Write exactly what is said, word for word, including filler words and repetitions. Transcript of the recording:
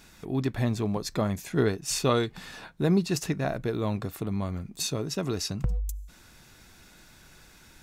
It all depends on what's going through it. So let me just take that a bit longer for the moment. So let's have a listen.